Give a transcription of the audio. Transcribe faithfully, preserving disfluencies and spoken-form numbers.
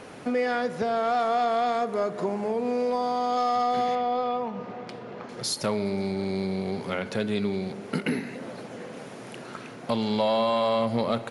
أثابكم الله. استووا اعتدلوا. الله أكبر.